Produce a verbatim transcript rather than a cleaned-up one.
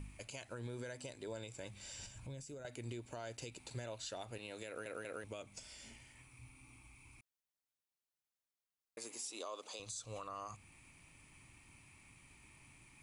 I can't remove it. I can't do anything. I'm gonna see what I can do. Probably take it to Metal Shop and, you know, get it, get it, get it. But as you can see, all the paint's worn off.